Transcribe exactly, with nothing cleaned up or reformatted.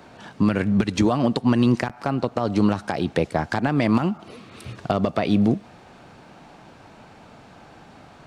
berjuang untuk meningkatkan total jumlah K I P K, karena memang uh, Bapak Ibu